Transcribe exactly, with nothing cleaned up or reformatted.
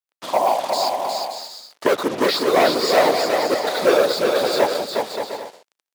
hearts that could wish the life itself with curse and